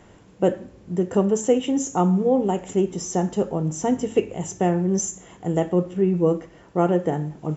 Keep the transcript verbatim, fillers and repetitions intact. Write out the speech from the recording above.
but the conversations are more likely to center on scientific experiments and laboratory work rather than on